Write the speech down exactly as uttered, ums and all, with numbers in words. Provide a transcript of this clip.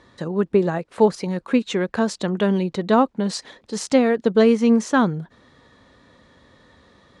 So it would be like forcing a creature accustomed only to darkness to stare at the blazing sun.